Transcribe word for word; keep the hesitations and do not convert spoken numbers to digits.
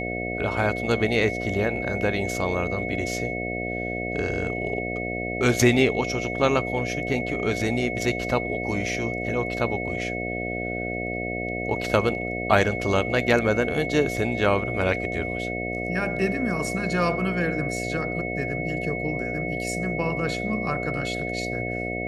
böyle hayatımda beni etkileyen ender insanlardan birisi. Ee, o özeni, o çocuklarla konuşurken ki özeni, bize kitap okuyuşu, hele o kitap okuyuşu. O kitabın ayrıntılarına gelmeden önce senin cevabını merak ediyorum hocam. Ya dedim ya, aslında cevabını verdim. Sıcaklık dedim, ilkokul dedim. İkisinin bağdaşımı arkadaşlık işte.